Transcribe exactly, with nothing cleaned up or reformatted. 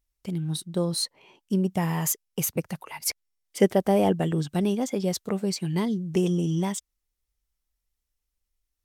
tenemos dos invitadas espectaculares. Se trata de Alba Luz Vanegas, ella es profesional del enlace